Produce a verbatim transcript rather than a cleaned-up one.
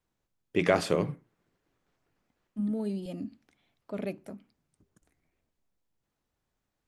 Picasso. Muy bien, correcto.